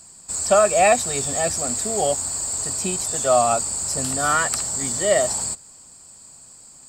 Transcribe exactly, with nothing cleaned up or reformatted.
Tug actually is an excellent tool to teach the dog to not resist